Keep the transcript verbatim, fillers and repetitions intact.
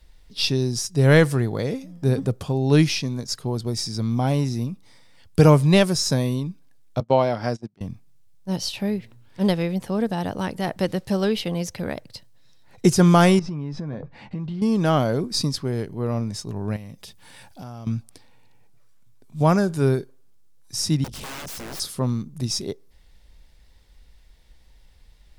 They're everywhere. Mm-hmm. The the pollution that's caused by this is amazing. But I've never seen a biohazard bin. That's true. I never even thought about it like that. But the pollution is correct. It's amazing, isn't it? And do you know, since we're we're on this little rant, um, one of the city councils from this